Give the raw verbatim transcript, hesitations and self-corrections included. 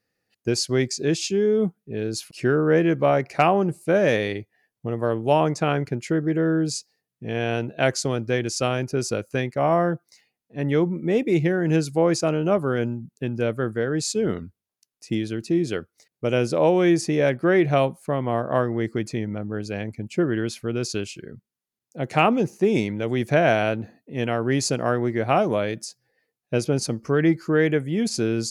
This week's issue is curated by Cowan Fay, one of our longtime contributors and excellent data scientist at ThinkR. And you'll maybe hearing his voice on another in, endeavor very soon. Teaser, teaser. But as always, he had great help from our ARG Weekly team members and contributors for this issue. A common theme that we've had in our recent ARG Weekly highlights has been some pretty creative uses